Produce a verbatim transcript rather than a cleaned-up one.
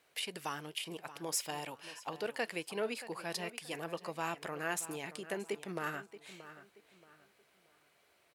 předvánoční atmosféru. Autorka Květinových kuchařek Jana Vlková pro nás nějaký ten tip má.